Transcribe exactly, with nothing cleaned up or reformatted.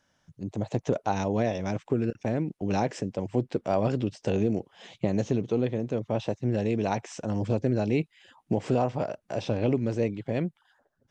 انت محتاج تبقى واعي وعارف كل ده فاهم، وبالعكس انت المفروض تبقى واخده وتستخدمه. يعني الناس اللي بتقول لك ان انت ما ينفعش تعتمد عليه، بالعكس انا المفروض اعتمد عليه، ومفروض اعرف اشغله بمزاجي فاهم.